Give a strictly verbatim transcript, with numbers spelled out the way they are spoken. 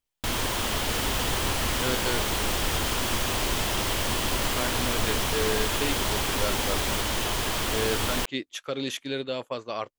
Evet, evet. Aynen öyle. Eee, şey gibi oluyor galiba. Eee, sanki çıkar ilişkileri daha fazla arttı